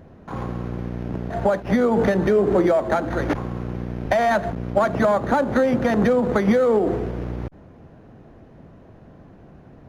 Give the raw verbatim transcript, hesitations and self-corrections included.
what you can do for your country. Ask what your country can do for you.